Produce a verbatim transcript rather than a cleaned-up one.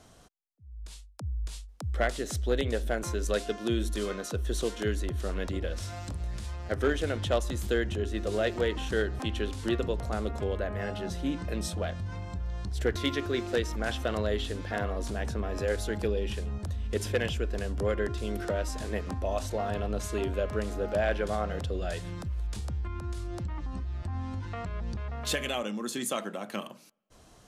Practice splitting defenses like the Blues do in this official jersey from Adidas. A version of Chelsea's third jersey, the lightweight shirt features breathable Climacool that manages heat and sweat. Strategically placed mesh ventilation panels maximize air circulation. It's finished with an embroidered team crest and an embossed line on the sleeve that brings the badge of honor to life. Check it out at motor city soccer dot com.